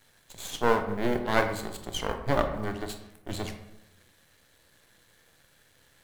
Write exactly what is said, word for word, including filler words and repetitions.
to serve me, I exist to serve him. And there's this, there's this